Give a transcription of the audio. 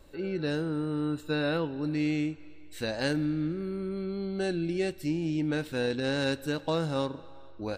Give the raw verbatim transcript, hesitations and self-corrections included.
إلى فأغني فأما اليتيم فلا تقهر